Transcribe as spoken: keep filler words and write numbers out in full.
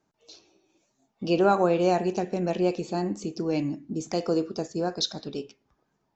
Geroago ere argitalpen berriak izan zituen, Bizkaiko Diputazioak eskaturik.